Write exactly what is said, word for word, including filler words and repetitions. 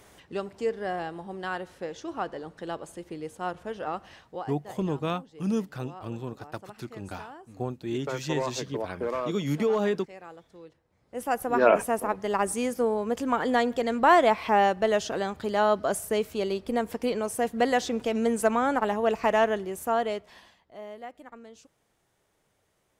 요 코너가 어느 강, 방송으로 갖다 붙을 건가? 그건 또 예의주시해 주시기 바랍니다. 이거 유료화해도 يسعد صباحك استاذ عبد العزيز. ومثل ما قلنا يمكن امبارح بلش الانقلاب الصيفي اللي كنا مفكرين انه الصيف بلش يمكن من زمان على هو الحراره اللي صارت، لكن عم نشوف